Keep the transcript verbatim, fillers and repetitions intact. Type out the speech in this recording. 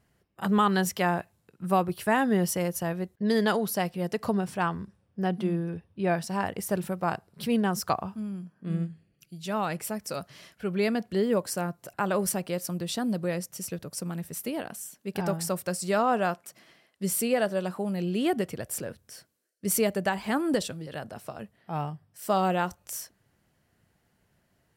att mannen ska vara bekväm med att säga att så här, mina osäkerheter kommer fram när du mm. gör så här. Istället för bara, kvinnan ska. Mm. Mm. Ja, exakt så. Problemet blir ju också att alla osäkerheter som du känner börjar till slut också manifesteras. Vilket ja. också oftast gör att vi ser att relationer leder till ett slut. Vi ser att det där händer som vi är rädda för. Ja. För att